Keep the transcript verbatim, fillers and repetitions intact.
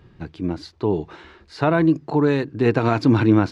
がきますと、さらにこれデータが集まります。